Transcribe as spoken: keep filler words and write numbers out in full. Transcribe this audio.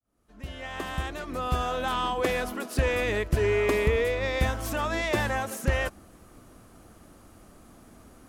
The animal always protected.